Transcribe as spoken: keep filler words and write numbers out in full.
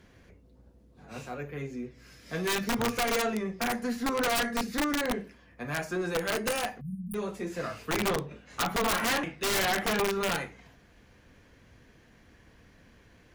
That's how they're crazy. And then people start yelling, active shooter, active shooter. And as soon as they heard that, they all tasted our freedom. I put my hand there. I kind of was like,